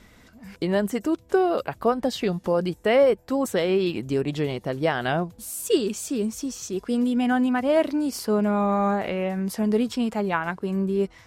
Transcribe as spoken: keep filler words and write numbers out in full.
Innanzitutto raccontaci un po' di te. Tu sei di origine italiana? Sì, sì, sì, sì. Quindi i miei nonni materni sono, eh, sono di origine italiana, quindi